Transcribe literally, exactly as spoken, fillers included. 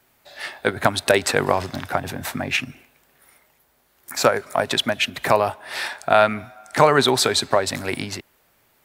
It becomes data rather than kind of information. So I just mentioned color. Um, color is also surprisingly easy.